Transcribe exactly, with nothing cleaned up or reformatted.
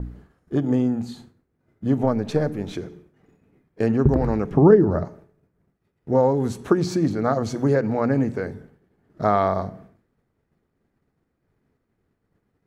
it means you've won the championship and you're going on the parade route. Well, it was preseason. Obviously, we hadn't won anything. Uh,